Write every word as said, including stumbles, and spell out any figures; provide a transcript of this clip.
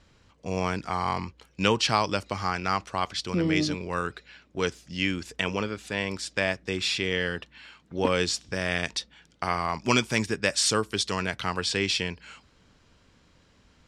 on um, No Child Left Behind, nonprofits doing mm. amazing work with youth. And one of the things that they shared was that um, one of the things that, that surfaced during that conversation